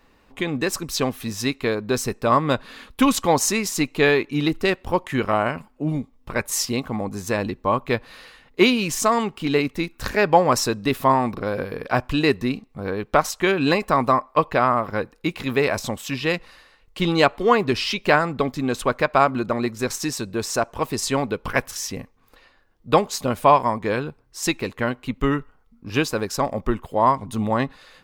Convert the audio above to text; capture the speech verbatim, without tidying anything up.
Aucune description physique de cet homme. Tout ce qu'on sait, c'est qu'il était procureur ou praticien, comme on disait à l'époque, et il semble qu'il a été très bon à se défendre, euh, à plaider, euh, parce que l'intendant Hocquart écrivait à son sujet qu'il n'y a point de chicane dont il ne soit capable dans l'exercice de sa profession de praticien. Donc, c'est un fort en gueule, c'est quelqu'un qui peut, juste avec ça, on peut le croire, du moins,